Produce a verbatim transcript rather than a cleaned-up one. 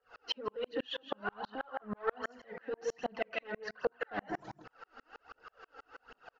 Theoretische Berater war Morris der Künstler der Camps Cook Press.